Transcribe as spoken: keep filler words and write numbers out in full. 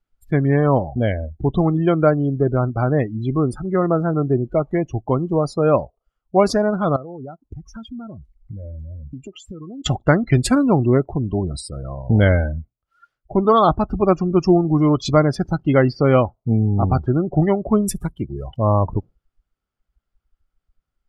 시스템이에요. 네. 보통은 일 년 단위인데 반반에 이 집은 삼 개월만 살면 되니까 꽤 조건이 좋았어요. 월세는 하나로 약 백사십만 원. 네. 이쪽 시세로는 적당히 괜찮은 정도의 콘도였어요. 네. 콘도는 아파트보다 좀 더 좋은 구조로 집안에 세탁기가 있어요. 음. 아파트는 공용 코인 세탁기고요. 아, 그렇